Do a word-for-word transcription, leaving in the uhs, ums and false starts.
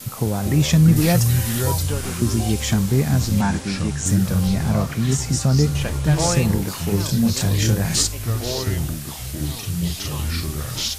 کوالیشن میگوید روز یک شنبه از مرگ یک زندانی عراقی سی ساله در سلول خود مطلع شده است.